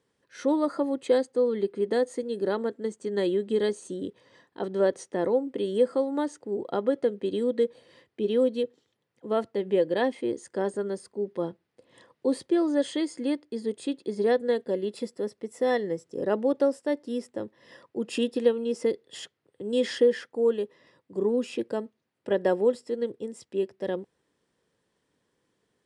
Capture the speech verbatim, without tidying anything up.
Шолохов участвовал в ликвидации неграмотности на юге России, а в двадцать втором приехал в Москву. Об этом периоде, периоде в автобиографии сказано скупо. Успел за шесть лет изучить изрядное количество специальностей. Работал статистом, учителем в низшей школе, грузчиком, продовольственным инспектором.